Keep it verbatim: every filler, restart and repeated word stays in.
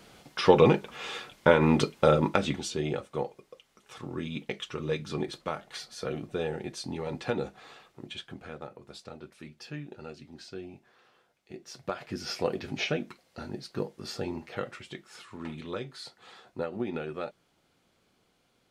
trod on it, and um, as you can see, I've got three extra legs on its backs, so there its new antenna. Let me just compare that with the standard V two, and as you can see, its back is a slightly different shape, and it's got the same characteristic three legs. Now we know that